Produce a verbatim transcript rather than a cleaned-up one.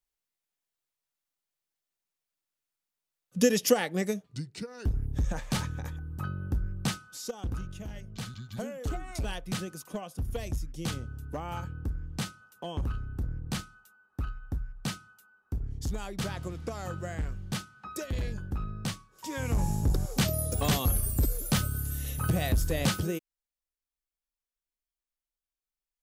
Did his track, nigga. D K. What's up, D K? Hey, slap these niggas across the face again, right? Uh. So now you back on the third round. Dang. Get him. Uh. Pass that, please.